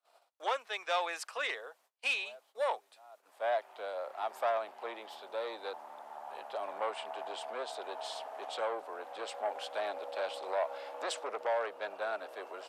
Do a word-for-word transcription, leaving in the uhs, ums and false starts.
One thing, though, is clear. He won't. In fact, uh, I'm filing pleadings today that it's on a motion to dismiss that it's it's over. It just won't stand the test of the law. This would have already been done if it was